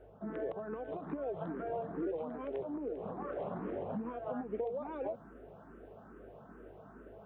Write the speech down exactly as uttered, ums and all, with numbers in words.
I know control you. You have to move. You have to move because now